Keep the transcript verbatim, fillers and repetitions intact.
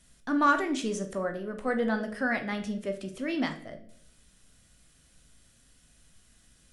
A modern cheese authority reported on the current nineteen fifty-three method.